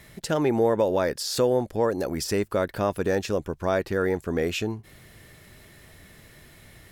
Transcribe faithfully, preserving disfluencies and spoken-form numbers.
Tell me more about why it's so important that we safeguard confidential and proprietary information.